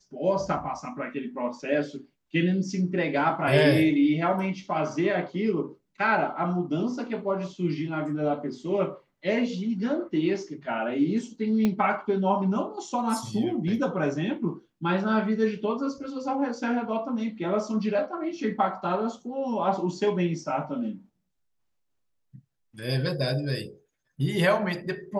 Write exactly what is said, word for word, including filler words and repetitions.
disposta a passar por aquele processo, querendo se entregar para é. ele e realmente fazer aquilo, cara, a mudança que pode surgir na vida da pessoa é gigantesca, cara. E isso tem um impacto enorme, não só na Sim, sua vida, por exemplo, mas na vida de todas as pessoas ao seu redor também, porque elas são diretamente impactadas com o seu bem-estar também. É verdade, velho. E realmente,